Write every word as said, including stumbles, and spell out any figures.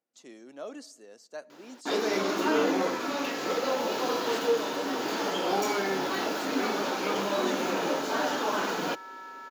to, notice this, that leads to...